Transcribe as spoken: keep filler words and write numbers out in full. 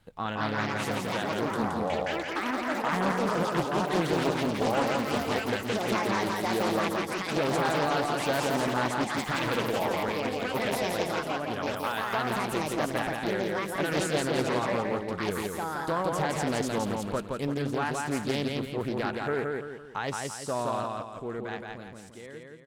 on another episode that Darnold's had some nice moments, but in those last three games before he got hurt, I saw a quarterback playing scared.